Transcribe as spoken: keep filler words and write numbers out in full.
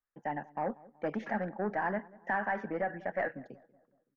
mit seiner Frau, der Dichterin Gro Dale, zahlreiche Bilderbücher veröffentlicht.